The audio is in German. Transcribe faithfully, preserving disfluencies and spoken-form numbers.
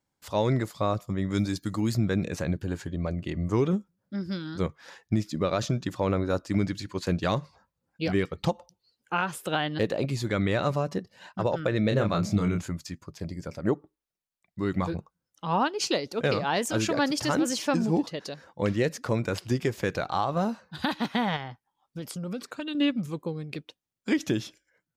Frauen gefragt, von wegen würden sie es begrüßen, wenn es eine Pille für den Mann geben würde. Mhm. So, nicht überraschend, die Frauen haben gesagt, siebenundsiebzig Prozent ja, ja. wäre top. Astrein. Hätte eigentlich sogar mehr erwartet, aber mhm. auch bei den Männern waren es neunundfünfzig Prozent, die gesagt haben, jo, würde ich machen. Oh, nicht schlecht. Okay, ja, also, also schon mal nicht das, was ich vermutet hätte. Und jetzt kommt das dicke, fette Aber. Willst du nur, wenn es keine Nebenwirkungen gibt? Richtig.